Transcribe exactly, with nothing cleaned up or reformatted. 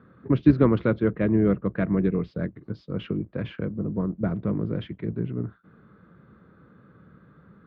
Most izgalmas lehet, hogy akár New York, akár Magyarország összehasonlítása ebben a bántalmazási kérdésben.